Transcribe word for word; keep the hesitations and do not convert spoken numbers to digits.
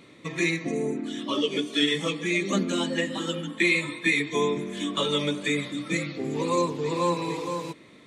Alamati Habib banda hai, Alamati Habib, Alamati Habib.